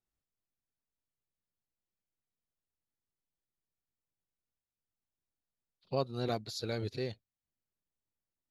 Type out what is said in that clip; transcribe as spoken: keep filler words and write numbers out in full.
فاضي نلعب، بس لعبة ايه؟